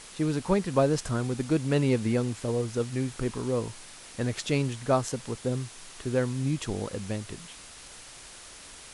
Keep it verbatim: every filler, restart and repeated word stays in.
She was acquainted by this time with a good many of the young fellows of Newspaper Row, and exchanged gossip with them to their mutual advantage.